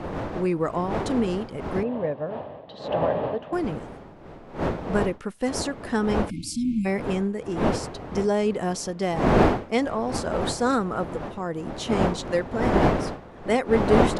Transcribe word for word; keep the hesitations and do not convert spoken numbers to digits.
We were all to meet at Green River to start for the twentieth. But a professor coming from somewhere in the east delayed us a day, and also some of the party changed their plans. That reduced